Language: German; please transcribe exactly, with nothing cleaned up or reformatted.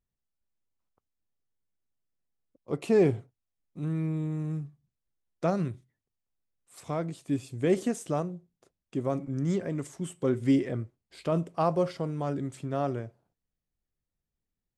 Okay, mm, dann frage ich dich, welches Land gewann nie eine Fußball-W M, stand aber schon mal im Finale?